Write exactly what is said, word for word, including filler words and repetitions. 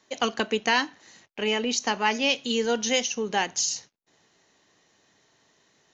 el capità Realista Valle i dotze soldats.